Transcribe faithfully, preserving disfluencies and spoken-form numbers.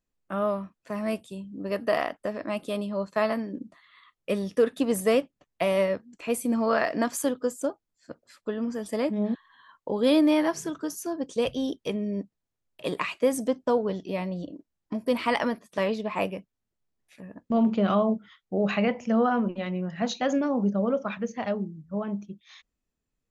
اه فهماكي بجد، اتفق معاكي. يعني هو فعلا التركي بالذات آه، بتحسي ان هو نفس القصة ف- في كل المسلسلات. مم. وغير ان هي نفس القصة، بتلاقي ان الاحداث بتطول. يعني ممكن حلقة ما تطلعيش بحاجة. ف... ممكن اه. وحاجات اللي هو يعني ملهاش لازمة وبيطولوا في أحداثها قوي، اللي هو انت